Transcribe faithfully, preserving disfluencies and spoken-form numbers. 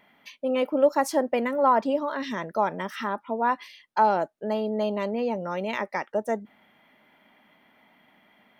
ยังไงคุณลูกค้าเชิญไปนั่งรอที่ห้องอาหารก่อนนะคะ เพราะว่า เอ่อ ใน ในนั้นเนี่ย อย่างน้อยเนี่ยอากาศก็จะ